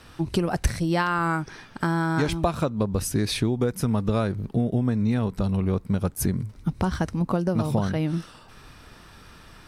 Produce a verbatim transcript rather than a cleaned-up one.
כאילו התחייה... יש פחד בבסיס, שהוא בעצם הדרייב. הוא, הוא מניע אותנו להיות מרצים. הפחד, כמו כל דבר נכון. בחיים.